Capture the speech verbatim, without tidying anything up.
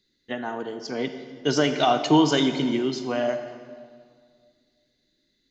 Yeah, nowadays, right? There's like uh, tools that you can use where